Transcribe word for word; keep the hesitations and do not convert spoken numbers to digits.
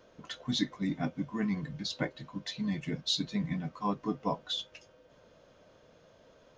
Looked quizzically at the grinning, bespectacled teenager sitting in a cardboard box.